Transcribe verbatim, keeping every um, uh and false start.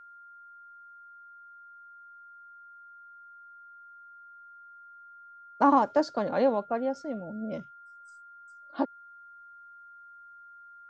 ああ、確かにあれはわかりやすいもんね。は、